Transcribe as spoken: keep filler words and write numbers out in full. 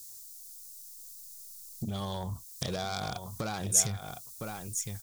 No, era No, Francia. era Francia.